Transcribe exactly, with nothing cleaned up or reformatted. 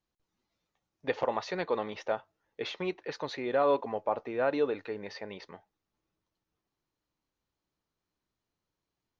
De formación economista, Schmidt es considerado como partidario del keynesianismo.